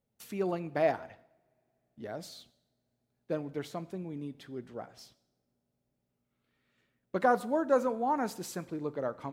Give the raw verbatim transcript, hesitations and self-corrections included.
feeling bad? Yes. Then there's something we need to address. But God's Word doesn't want us to simply look at our